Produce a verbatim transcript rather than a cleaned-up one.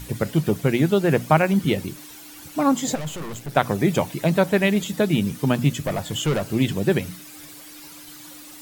e per tutto il periodo delle Paralimpiadi. Ma non ci sarà solo lo spettacolo dei giochi a intrattenere i cittadini, come anticipa l'assessore a turismo ed eventi.